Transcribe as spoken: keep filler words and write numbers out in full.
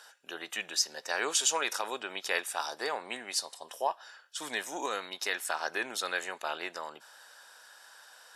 de l'étude de ces matériaux, ce sont les travaux de Michael Faraday en mille huit cent trente-trois. Souvenez-vous, euh, Michael Faraday, nous en avions parlé dans les